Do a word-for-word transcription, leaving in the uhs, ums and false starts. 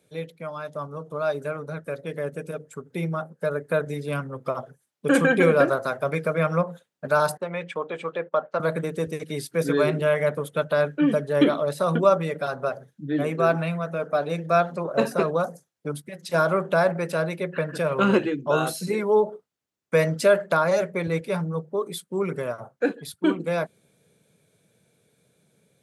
Late क्यों आए, तो हम लोग थोड़ा इधर उधर करके कहते थे अब छुट्टी मा- कर कर दीजिए हम लोग का, तो छुट्टी हो जाता था। कभी कभी हम लोग रास्ते में छोटे छोटे पत्थर रख देते थे कि इस पे से बहन जाएगा तो उसका टायर लग जाएगा, और ऐसा हुआ भी एक आध बार। कई बार बिल्कुल। नहीं हुआ, तो पर एक बार तो ऐसा हुआ कि उसके चारों टायर बेचारे के पंचर हो गए, अरे और बाप रे। उसी वो पंचर टायर पे लेके हम लोग को स्कूल गया। स्कूल गया